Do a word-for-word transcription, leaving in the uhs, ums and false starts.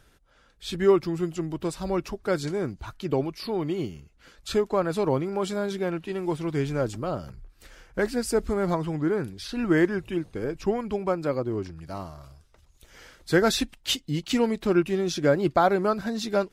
십이월 중순쯤부터 삼월 초까지는 밖이 너무 추우니 체육관에서 러닝머신 한 시간을 뛰는 것으로 대신하지만 엑스에스에프엠의 방송들은 실외를 뛸 때 좋은 동반자가 되어줍니다. 제가 십이 킬로미터를 뛰는 시간이 빠르면 한 시간